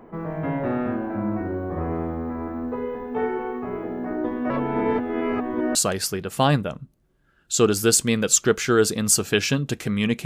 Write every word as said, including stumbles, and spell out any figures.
Precisely define them. So does this mean that Scripture is insufficient to communicate